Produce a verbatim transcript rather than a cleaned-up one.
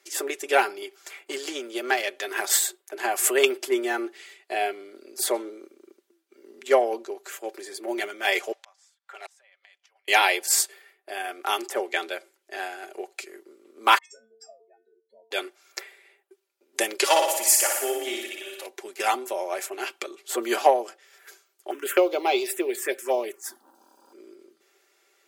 liksom lite grann i, i linje med den här, den här förenklingen eh, som jag och förhoppningsvis många med mig hoppas kunna se med Jony Ives eh, antågande eh, och maktantagande av den, den grafiska formgivningen av programvara från Apple, som ju har, om du frågar mig, historiskt sett varit